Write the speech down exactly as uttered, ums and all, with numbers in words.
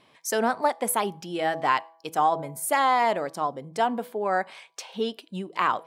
So don't let this idea that it's all been said or it's all been done before take you out.